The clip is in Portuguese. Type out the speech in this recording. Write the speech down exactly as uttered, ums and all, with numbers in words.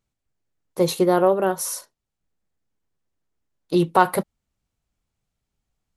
Tens que dar ao braço. E para a